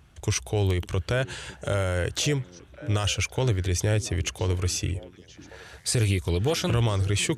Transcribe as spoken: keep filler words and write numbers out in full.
школу і про те, чим наша школа відрізняється від школи в Росії. Сергій Колебошин, Роман Грищук.